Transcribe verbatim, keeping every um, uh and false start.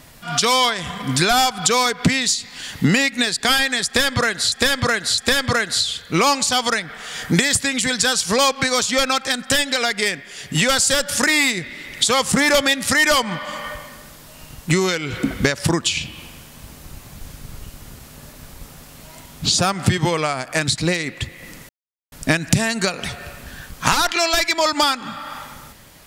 joy, love, joy, peace, meekness, kindness, temperance, temperance, temperance, long-suffering. These things will just flow because you are not entangled again. You are set free. So freedom in freedom, you will bear fruits. Some people are enslaved, entangled. Hardly like him, old man.